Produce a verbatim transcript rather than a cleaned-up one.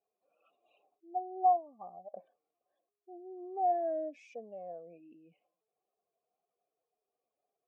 Malar. Mercenary.